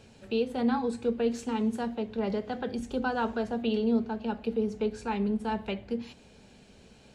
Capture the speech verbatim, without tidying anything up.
face है ना उसके ऊपर एक स्लाइमिंग सा इफेक्ट रह जाता है, पर इसके बाद आपको ऐसा फील नहीं होता कि आपके फेस पे एक स्लाइमिंग सा इफेक्ट